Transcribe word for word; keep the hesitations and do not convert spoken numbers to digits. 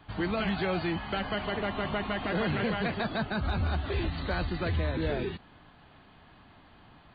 We love you, Josie. Back, back, back, back, back, back, back, back, back, back, back. As fast as I can. Yeah.